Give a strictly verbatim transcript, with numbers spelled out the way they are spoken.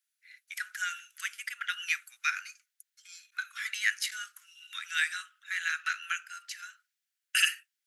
Thì thông thường với những cái đồng nghiệp của bạn ấy thì bạn có hay đi ăn trưa cùng mọi người không? Hay là bạn mang cơm trưa?